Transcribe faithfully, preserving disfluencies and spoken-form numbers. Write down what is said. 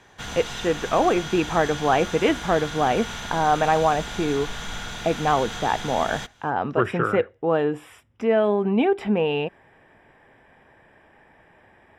it should always be part of life. It is part of life, um, and I wanted to acknowledge that more. Um, but For since sure. it was still new to me,